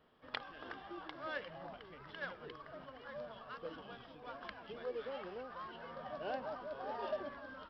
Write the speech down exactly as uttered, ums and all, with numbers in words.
Chính quyền địa phương nữa. Đấy.